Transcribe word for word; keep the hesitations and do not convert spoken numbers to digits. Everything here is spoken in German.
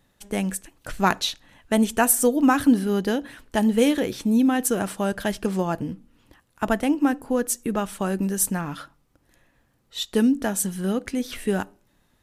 denkst, Quatsch, wenn ich das so machen würde, dann wäre ich niemals so erfolgreich geworden. Aber denk mal kurz über Folgendes nach. Stimmt das wirklich für